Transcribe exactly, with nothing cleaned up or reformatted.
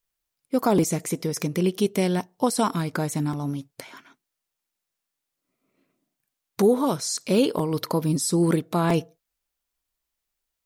joka lisäksi työskenteli Kiteellä osa-aikaisena lomittajana. Puhos ei ollut kovin suuri paikka.